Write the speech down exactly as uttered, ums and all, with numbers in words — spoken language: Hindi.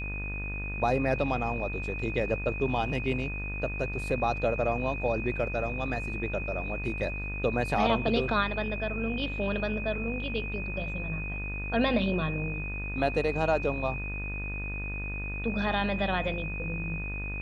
भाई मैं तो मनाऊंगा तुझे, ठीक है, जब तक तू मानेगी नहीं तब तक तुझसे बात करता रहूंगा, कॉल भी करता रहूंगा, मैसेज भी करता रहूंगा, ठीक है। तो मैं चाह मैं रहा हूँ कि अपने तू, कान बंद कर लूंगी, फोन बंद कर लूंगी, देखती हूँ तू कैसे मनाता है, और मैं नहीं मानूंगी। मैं तेरे घर आ जाऊंगा। तू घर आ, मैं दरवाजा नहीं खोलूंगी।